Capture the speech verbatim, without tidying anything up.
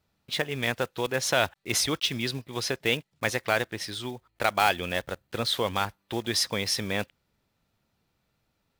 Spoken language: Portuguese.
A gente alimenta todo essa, esse otimismo que você tem, mas é claro, é preciso trabalho, né, para transformar todo esse conhecimento